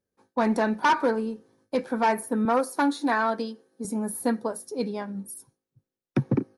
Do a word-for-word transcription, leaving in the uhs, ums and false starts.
When done properly, it provides the most functionality using the simplest idioms.